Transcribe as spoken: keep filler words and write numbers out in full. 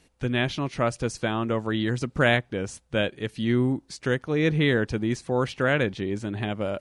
The National Trust has found over years of practice that if you strictly adhere to these four strategies and have a